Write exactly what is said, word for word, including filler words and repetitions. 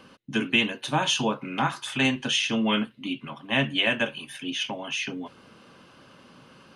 Der binne twa soarten nachtflinters sjoen dy't noch net earder yn Fryslân sjoen.